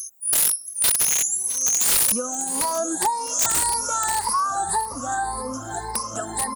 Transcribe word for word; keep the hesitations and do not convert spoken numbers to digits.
永远陪伴的好朋友，永远